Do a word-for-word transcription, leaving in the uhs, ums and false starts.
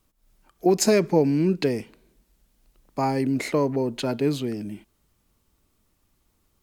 Uthepho Mde by Mhlobo Jadezweni.